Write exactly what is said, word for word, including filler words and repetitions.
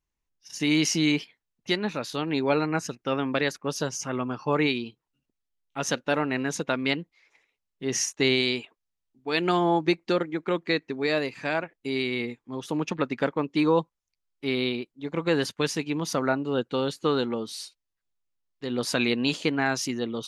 Sí, sí, tienes razón, igual han acertado en varias cosas, a lo mejor y acertaron en ese también. Este, bueno, Víctor, yo creo que te voy a dejar. Eh, me gustó mucho platicar contigo. Eh, yo creo que después seguimos hablando de todo esto de los de los alienígenas y de los